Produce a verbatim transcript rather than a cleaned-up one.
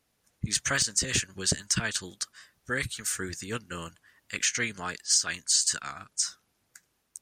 His presentation was entitled "Breaking Through the Unknown: Extreme Light Science to Art".